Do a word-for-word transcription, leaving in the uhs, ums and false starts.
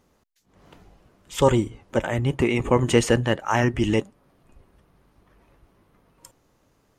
Sorry, but I need to inform Jason that I'll be late.